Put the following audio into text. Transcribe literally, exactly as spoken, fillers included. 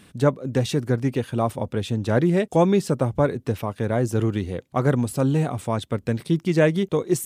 जब दहशतगर्दी के खिलाफ ऑपरेशन जारी है, कौमी सतह पर इत्तेफाक राय जरूरी है। अगर मुसल्लह अफवाज पर तनकीद की जाएगी तो इस